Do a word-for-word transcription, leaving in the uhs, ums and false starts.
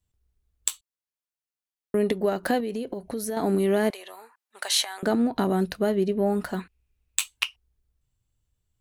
Rundi gwa kabiri okuza omwirwariro nkashangamu abantu babiri bonka.